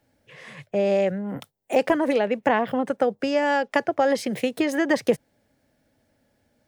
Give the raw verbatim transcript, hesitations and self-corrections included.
Ε, έκανα δηλαδή πράγματα τα οποία κάτω από άλλες συνθήκες δεν τα σκεφτόμουν.